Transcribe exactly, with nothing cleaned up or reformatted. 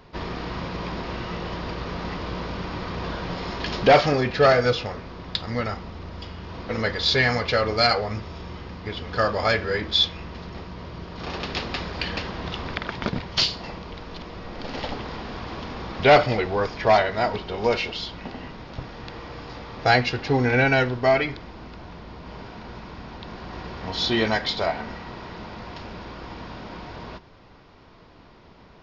Definitely try this one. I'm gonna gonna make a sandwich out of that one. Get some carbohydrates. Definitely worth trying. That was delicious. Thanks for tuning in, everybody. We'll see you next time.